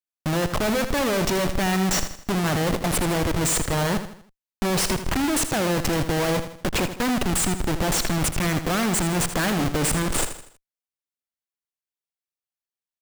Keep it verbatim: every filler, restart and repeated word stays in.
No clever fellow, dear friends, he muttered as he lighted his cigar. You're a stupendous fellow, dear boy, but your friend can see through less transparent blinds in this diamond business.